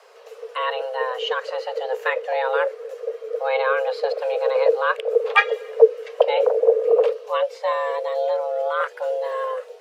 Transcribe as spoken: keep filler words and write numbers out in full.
Adding the shock sensor to the factory alert. The way they are in the system, you're going to hit lock. Okay. Once uh, that little lock on the